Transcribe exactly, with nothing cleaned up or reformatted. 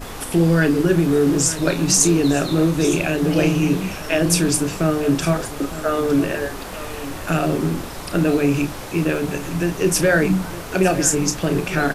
floor in the living room is what you see in that movie, and the way he answers the phone, talks on the phone, and um, and the way he, you know, the, the, it's very, I mean, obviously he's playing a character.